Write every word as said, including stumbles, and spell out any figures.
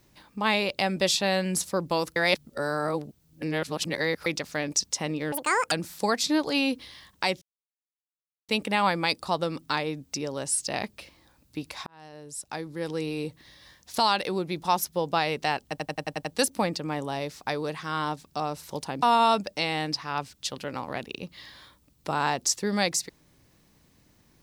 My ambitions for both are very different ten years ago. Unfortunately, I think now I might call them idealistic because I really thought it would be possible by that at this point in my life I would have a full-time job and have children already. But through my experience